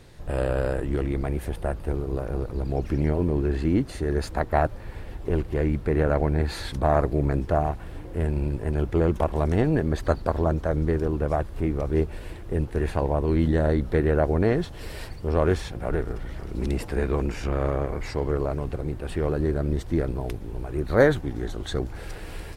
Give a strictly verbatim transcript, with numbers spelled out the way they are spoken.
Eh, jo li he manifestat el, la, la meva opinió, el meu desig, he destacat el que ahir Pere Aragonès va argumentar en, en el ple del Parlament. Hem estat parlant també del debat que hi va haver entre Salvador Illa i Pere Aragonès. Aleshores, a veure, el ministre doncs, sobre la no tramitació de la llei d'amnistia no, no m'ha dit res, vull dir, és el seu